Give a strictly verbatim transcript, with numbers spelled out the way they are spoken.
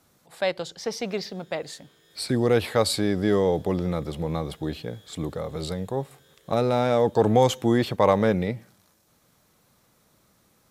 φέτος σε σύγκριση με πέρσι? Σίγουρα έχει χάσει δύο πολύ δυνατές μονάδες που είχε, Σλούκα Βεζένκοφ, αλλά ο κορμός που είχε παραμένει.